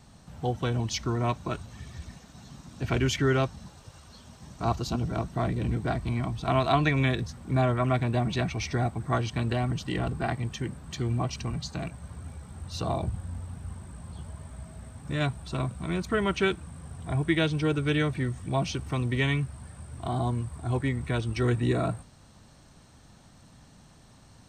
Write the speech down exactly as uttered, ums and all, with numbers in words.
Hopefully I don't screw it up, but if I do screw it up, I'll have to send it. I'll probably get a new backing. You know, so I don't. I don't think I'm gonna. It's a matter of I'm not gonna damage the actual strap. I'm probably just gonna damage the uh, the backing too too much to an extent. So yeah. So I mean, that's pretty much it. I hope you guys enjoyed the video. If you've watched it from the beginning, um, I hope you guys enjoyed the. Uh,